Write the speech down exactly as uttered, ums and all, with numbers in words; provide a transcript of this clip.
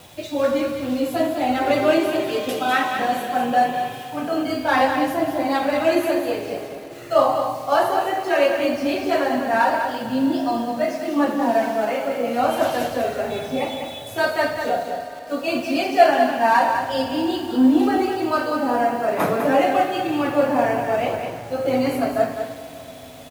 છોડ દીઠની સંખ્યાને આપણે ગણી શકીએ છીએ પાંચ દસ પંદર કુટુંબ દીઠ બાળકની સંખ્યાને આપણે ગણી શકીએ છીએ તો અસતત ચલ એટલે જે ચલંતરાલ એ b ની અમુક જ કિંમત ધારણ કરે તો તેને અસતત ચલ કહે છે સતત ચલ તો કે જે ચલંતરાલ a b ની ઘણી બધી કિંમતો ધારણ કરે વધારે પડતી કિંમતો ધારણ કરે તો તેને સતત